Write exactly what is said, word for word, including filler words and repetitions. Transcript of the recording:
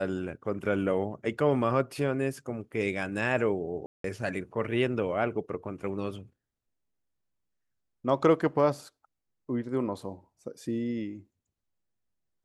al, contra el lobo. Hay como más opciones como que de ganar o de salir corriendo o algo, pero contra un oso. No creo que puedas huir de un oso. O sea, sí,